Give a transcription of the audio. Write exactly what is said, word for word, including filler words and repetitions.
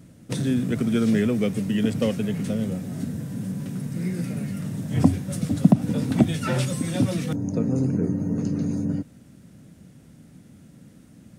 ਇੱਕ ਦੂਜੇ ਦਾ ਮੇਲ ਹੋਊਗਾ ਕੋਈ ਬਿਜ਼ਨਸ ਤੌਰ ਤੇ ਜੇ ਕਿੱਦਾਂ ਹੈਗਾ